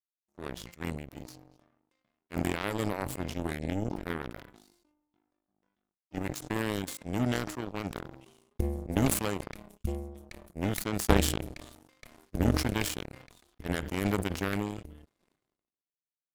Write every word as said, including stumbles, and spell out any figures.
for its dreamy pieces, and the island offers you a new paradise. You experience new natural wonders, new flavors, new sensations, new traditions, and at the end of the journey,